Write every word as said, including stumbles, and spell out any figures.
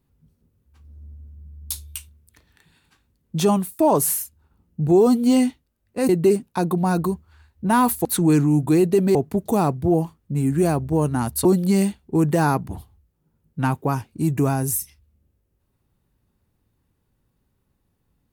John Foss bụ onye ede agụmagụ n'afọ tụwere ugo edemede puku abụọ na iri abụọ na atọ, onye odeabụ nakwa iduazị.